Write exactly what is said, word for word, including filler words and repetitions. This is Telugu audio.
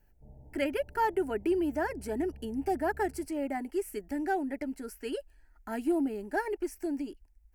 క్రెడిట్ కార్డు వడ్డీ మీద జనం ఇంతగా ఖర్చు చేయడానికి సిద్ధంగా ఉండటం చూస్తే అయోమయంగా అనిపిస్తుంది.